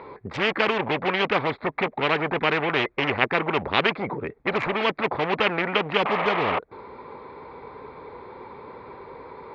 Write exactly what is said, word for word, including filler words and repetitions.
যে কারোর গোপনীয়তা হস্তক্ষেপ করা যেতে পারে বলে এই হ্যাকারগুলো ভাবে কি করে? এ তো শুধুমাত্র ক্ষমতার নির্লজ্জ অপব্যবহার।